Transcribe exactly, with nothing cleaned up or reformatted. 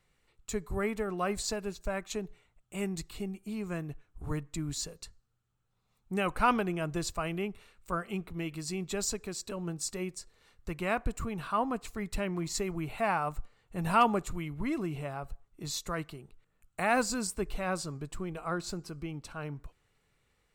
to greater life satisfaction and can even reduce it. Now, commenting on this finding for Inc magazine, Jessica Stillman states, the gap between how much free time we say we have and how much we really have is striking, as is the chasm between our sense of being time poor.